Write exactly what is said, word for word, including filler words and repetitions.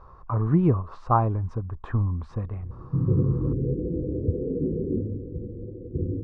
A real silence of the tomb set in.